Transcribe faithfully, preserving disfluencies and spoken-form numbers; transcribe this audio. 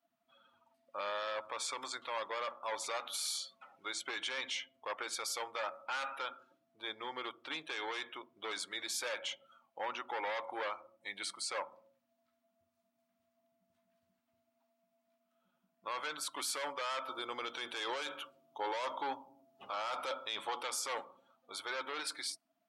Uh, passamos então agora aos atos do expediente, com a apreciação da ata de número trinta e oito barra dois mil e sete, onde coloco-a em discussão. Não havendo discussão da ata de número trinta e oito, coloco a ata em votação. Os vereadores que